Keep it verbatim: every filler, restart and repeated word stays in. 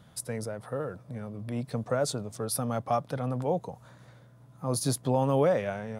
things I've heard. You know, the V compressor, the first time I popped it on the vocal, I was just blown away. I,